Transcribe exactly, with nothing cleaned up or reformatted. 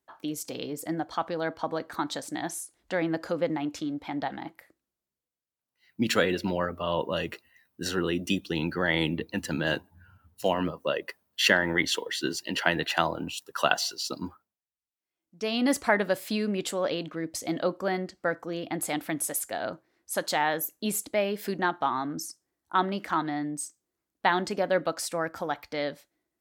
these days in the popular public consciousness during the COVID nineteen pandemic? Mutual aid is more about like this really deeply ingrained, intimate form of like sharing resources and trying to challenge the class system. Dane is part of a few mutual aid groups in Oakland, Berkeley, and San Francisco, such as East Bay Food Not Bombs, Omni Commons, Bound Together Bookstore Collective,